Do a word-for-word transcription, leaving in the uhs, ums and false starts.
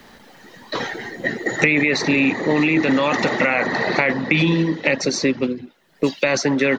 Previously, only the north track had been accessible to passenger